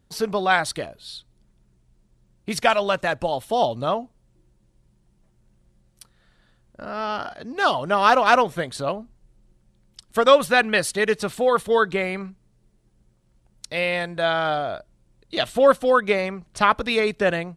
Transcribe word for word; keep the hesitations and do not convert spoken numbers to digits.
Nelson Velasquez. He's got to let that ball fall, no? Uh, no, no, I don't I don't think so. For those that missed it, it's a four four game. And, uh, yeah, four four game, top of the eighth inning.